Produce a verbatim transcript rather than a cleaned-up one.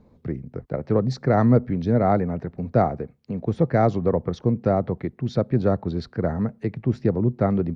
sprint. Tratterò di Scrum più in generale in altre puntate. In questo caso darò per scontato che tu sappia già cos'è Scrum e che tu stia valutando di